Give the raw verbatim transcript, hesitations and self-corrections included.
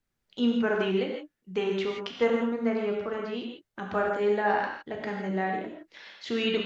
imperdible. De hecho, ¿qué te recomendaría por allí? Aparte de la, la Candelaria, subir